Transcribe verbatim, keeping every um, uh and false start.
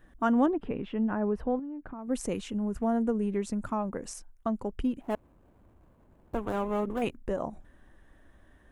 On one occasion, I was holding a conversation with one of the leaders in Congress, Uncle Pete He- the railroad rate bill.